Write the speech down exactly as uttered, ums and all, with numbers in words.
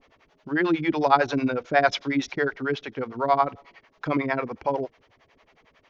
really utilizing the fast freeze characteristic of the rod coming out of the puddle.